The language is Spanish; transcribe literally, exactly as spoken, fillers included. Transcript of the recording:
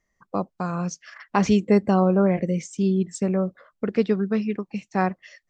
papás, has intentado lograr decírselo, porque yo me imagino que estar